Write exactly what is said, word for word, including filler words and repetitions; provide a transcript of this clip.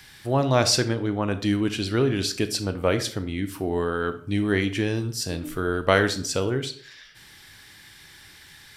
One last segment we want to do, which is really just get some advice from you for newer agents and for buyers and sellers.